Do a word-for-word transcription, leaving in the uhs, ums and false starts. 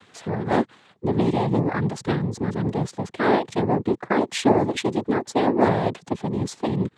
So, the reader who understands Madame d'Esta's character will be quite sure that she did not say a word the funniest thing.